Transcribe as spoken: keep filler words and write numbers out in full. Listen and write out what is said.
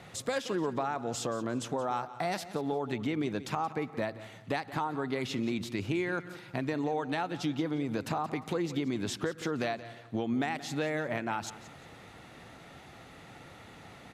especially revival sermons, where I ask the Lord to give me the topic that that congregation needs to hear. And then, Lord, now that you've given me the topic, please give me the scripture that will match there. And I